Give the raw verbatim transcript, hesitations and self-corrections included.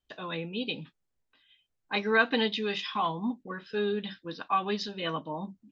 O A meeting. I grew up in a Jewish home where food was always available,